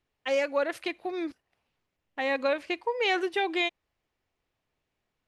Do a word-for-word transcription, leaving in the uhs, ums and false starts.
Aí agora eu fiquei com, aí agora eu fiquei com medo de alguém.